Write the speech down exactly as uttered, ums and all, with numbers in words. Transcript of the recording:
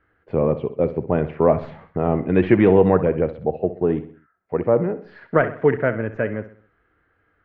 So that's what, that's the plans for us. Um, and they should be a little more digestible, hopefully forty-five minutes? Right, forty-five minute segments.